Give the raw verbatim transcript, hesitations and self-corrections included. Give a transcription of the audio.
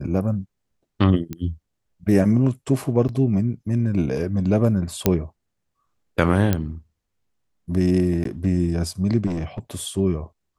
اللبن. مم. بيعملوا التوفو برضو من من ال- من لبن الصويا. تمام. بي بي يا زميلي بيحطوا الصويا